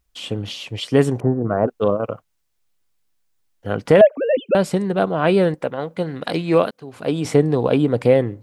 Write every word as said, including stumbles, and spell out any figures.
مش مش مش لازم تنزل مع عيال صغيرة. انا قلت لك بلاش بقى سن بقى معين، انت ممكن اي وقت وفي اي سن واي مكان.